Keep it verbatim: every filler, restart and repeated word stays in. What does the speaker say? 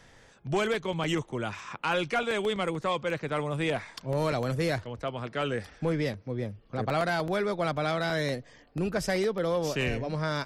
Vuelve con mayúsculas. Alcalde de Güímar, Gustavo Pérez, ¿qué tal? Buenos días. Hola, buenos días. ¿Cómo estamos, alcalde? Muy bien, muy bien. Con la palabra vuelve, con la palabra de nunca se ha ido, pero sí. eh, vamos a,